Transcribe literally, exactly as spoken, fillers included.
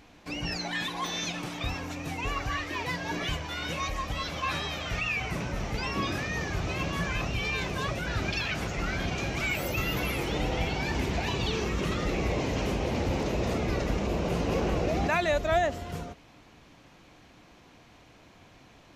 Dale, otra vez.